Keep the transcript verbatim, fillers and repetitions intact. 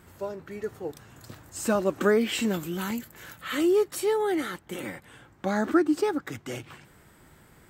fun, beautiful celebration of life. How you doing out there? Barbara, did you have a good day?